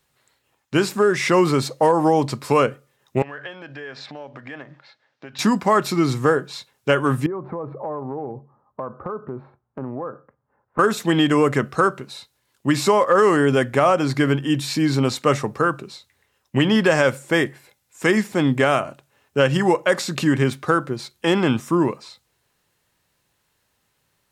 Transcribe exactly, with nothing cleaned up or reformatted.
This verse shows us our role to play when we're in the day of small beginnings. The two parts of this verse that reveal to us our role are purpose and work. First, we need to look at purpose. We saw earlier that God has given each season a special purpose. We need to have faith, faith in God, that He will execute His purpose in and through us.